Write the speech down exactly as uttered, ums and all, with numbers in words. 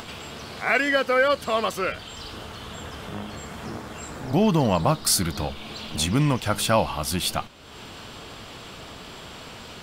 ありがとうよトーマス。ゴードンはバックすると自分の客車を外した。